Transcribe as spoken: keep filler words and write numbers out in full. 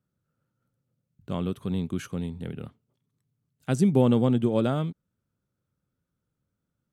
دانلود کنین، گوش کنین، نمیدونم. از این بانوان دو عالم